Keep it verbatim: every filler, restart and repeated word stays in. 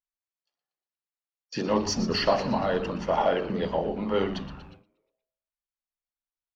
Sie nutzen Beschaffenheit und Verhalten ihrer Umwelt.